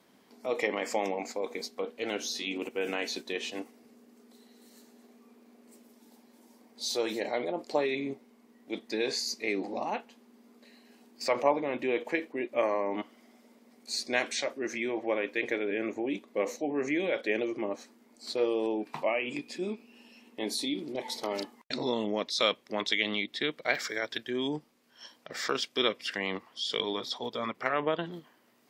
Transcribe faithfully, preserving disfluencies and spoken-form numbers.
Okay, my phone won't focus, but N F C would have been a nice addition. So yeah, I'm going to play with this a lot. So I'm probably going to do a quick um, snapshot review of what I think at the end of the week, but a full review at the end of the month. So, bye YouTube, and see you next time. Hello and what's up? Once again YouTube, I forgot to do our first boot up screen. So let's hold down the power button.